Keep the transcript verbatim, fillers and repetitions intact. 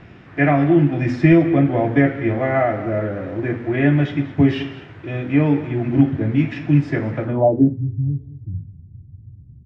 era aluno do liceu quando o Alberto ia lá a, a ler poemas e depois ele e um grupo de amigos conheceram também o Alberto.